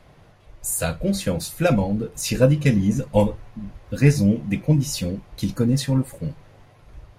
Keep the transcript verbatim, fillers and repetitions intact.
Sa conscience flamande s'y radicalise en raison des conditions qu'il connaît sur le front.